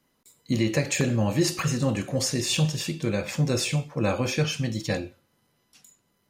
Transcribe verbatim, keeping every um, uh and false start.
Il est actuellement vice-président du conseil scientifique de la Fondation pour la recherche médicale.